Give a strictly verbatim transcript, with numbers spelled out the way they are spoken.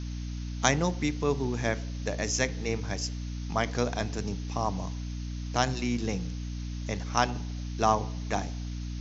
I know people who have the exact name as Michael Anthony Palmer, Tan Lee Leng, and Han Lao Da.